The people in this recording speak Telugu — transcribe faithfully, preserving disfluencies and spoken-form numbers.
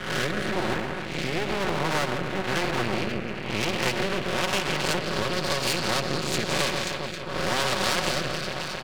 ప్రేమతో ఏదో అనుభవాలు ఎదురైపోయి ఈ దగ్గర వాటి స్వరూపాన్ని నాకు చెప్పారు. వాళ్ళ మాట